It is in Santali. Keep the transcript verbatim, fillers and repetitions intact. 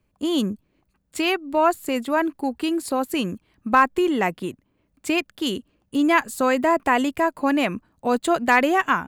ᱤᱧ ᱪᱮᱯᱷᱵᱚᱥᱥ ᱥᱠᱤᱡᱣᱟᱱ ᱠᱩᱠᱤᱝ ᱥᱚᱥ ᱤᱧ ᱵᱟᱹᱛᱤᱞ ᱞᱟᱹᱜᱤᱫ, ᱪᱮᱫ ᱠᱤ ᱤᱧᱟᱜ ᱥᱚᱭᱫᱟ ᱛᱟᱹᱞᱤᱠᱟ ᱠᱷᱚᱱᱮᱢ ᱚᱪᱚᱜ ᱫᱟᱲᱮᱭᱟᱜᱼᱟ ?